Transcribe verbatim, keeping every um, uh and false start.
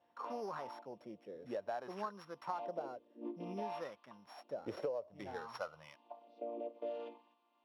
cool high school teachers. Yeah, that is the true. Ones that talk about music and stuff. You still have to be here know? at seven a.m.